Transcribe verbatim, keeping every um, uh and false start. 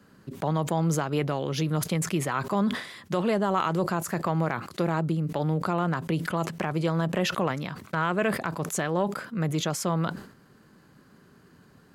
Ponovom zaviedol živnostenský zákon, dohliadala advokátska komora, ktorá by im ponúkala napríklad pravidelné preškolenia. Návrh ako celok medzičasom